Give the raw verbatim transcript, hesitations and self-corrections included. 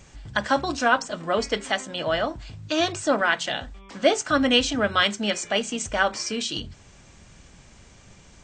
a couple drops of roasted sesame oil, and sriracha. This combination reminds me of spicy scallop sushi.